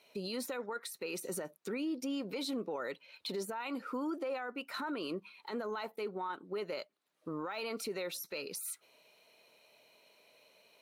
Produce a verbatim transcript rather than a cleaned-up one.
to use their workspace as a three D vision board to design who they are becoming and the life they want with it, right into their space.